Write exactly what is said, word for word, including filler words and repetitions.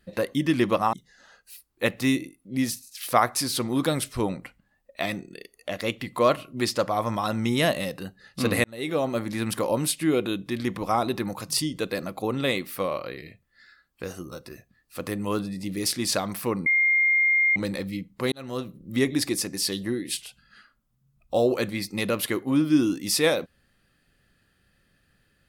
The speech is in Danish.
der i det liberale, at det faktisk som udgangspunkt er, en, er rigtig godt, hvis der bare var meget mere af det. Så mm. det handler ikke om, at vi ligesom skal omstyrte det liberale demokrati, der danner grundlag for, øh, hvad hedder det, for den måde, de vestlige samfund, men at vi på en eller anden måde virkelig skal tage det seriøst, og at vi netop skal udvide især